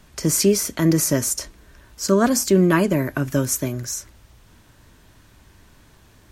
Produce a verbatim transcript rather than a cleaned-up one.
to cease and desist. So let us do neither of those things.